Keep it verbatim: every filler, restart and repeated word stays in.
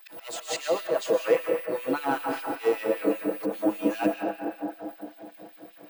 asociados a su red, una eh, comunidad